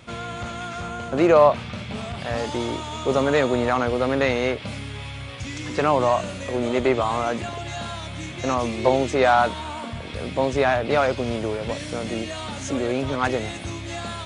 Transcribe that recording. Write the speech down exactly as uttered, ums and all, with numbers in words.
ပြီးတော့အဲဒီကိုသမင်းသိန်းကိုကူညီတောင်းတယ်ကိုသမင်းသိန်းရေကျွန်တော်တော့အကူညီလေးပေးပါအောင်ကျွန်တော်ဘုံဆရာဘုံဆရာတယောက်ရဲ့အကူညီလိုတယ်ပေါ့ကျွန်တော်ဒီစီလိုကြီးငှားချင်တယ်